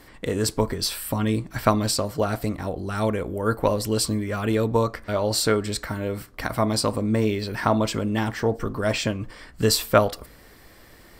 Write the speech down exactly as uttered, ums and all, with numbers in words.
It, this book is funny. I found myself laughing out loud at work while I was listening to the audiobook. I also just kind of found myself amazed at how much of a natural progression this felt.